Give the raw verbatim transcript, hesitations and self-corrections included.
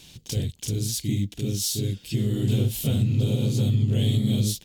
Protect us, keep us secure, defend us and bring us